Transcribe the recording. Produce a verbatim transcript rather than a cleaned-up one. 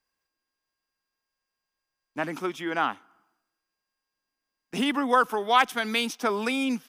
That includes you and I. The Hebrew word for watchman means to lean